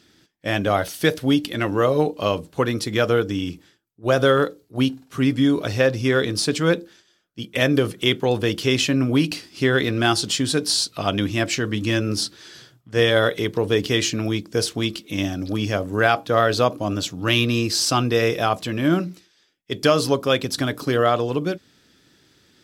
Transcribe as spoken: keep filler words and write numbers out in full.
and our fifth week in a row of putting together the weather week preview ahead here in Scituate. The end of April vacation week here in Massachusetts. Uh, New Hampshire begins their April vacation week this week, and we have wrapped ours up on this rainy Sunday afternoon. It does look like it's going to clear out a little bit.